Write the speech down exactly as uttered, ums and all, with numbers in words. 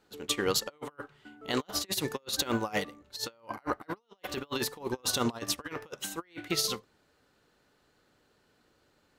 materials over, and let's do some glowstone lighting. So I, I really like to build these cool glowstone lights. We're going to put three pieces of